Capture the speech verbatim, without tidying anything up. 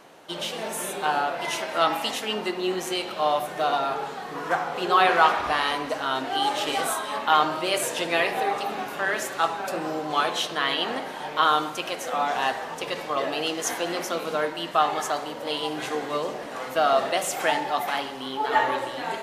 Uh, feature, um, featuring the music of the rock, Pinoy rock band um, Aegis. Um, this January thirty-first up to March ninth. Um, tickets are at Ticket World. My name is Philip Salvador B. Palmos. I'll be playing Jewel, the best friend of Eileen, our lead.